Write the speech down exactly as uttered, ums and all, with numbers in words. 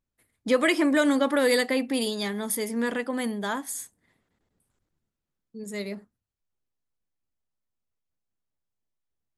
Yo, por ejemplo, nunca probé la caipiriña. No sé si me recomendás. En serio.